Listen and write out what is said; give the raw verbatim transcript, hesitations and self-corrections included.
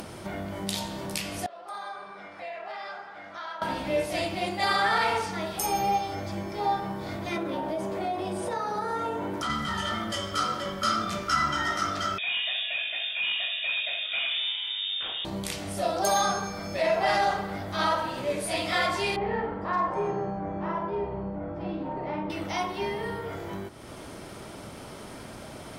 Say goodnight. I hate to go and leave this pretty sign. So long, farewell, auf Wiedersehen, adieu, adieu, adieu, to you and you and you.